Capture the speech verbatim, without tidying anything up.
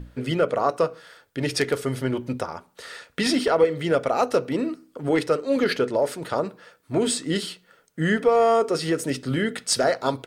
Wiener Prater bin ich circa fünf Minuten da. Bis ich aber im Wiener Prater bin, wo ich dann ungestört laufen kann, muss ich über, dass ich jetzt nicht lüge, zwei Ampeln